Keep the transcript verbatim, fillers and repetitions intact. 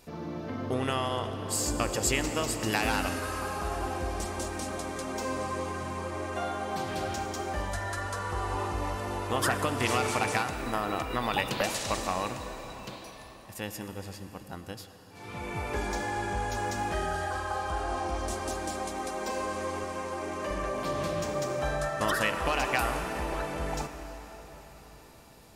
Unos ochocientos Lagar. Vamos a continuar por acá. No, no, no molestes, por favor. Estoy haciendo cosas importantes. Vamos a ir por acá.